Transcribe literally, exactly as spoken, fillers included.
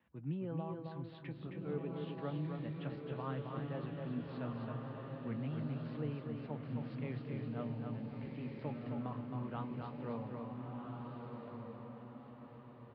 With me along some strip of herb strung that just divides the desert from the sun, where name and slave and sultan scarcely is known, and pity Sultan Mahmud on his throne.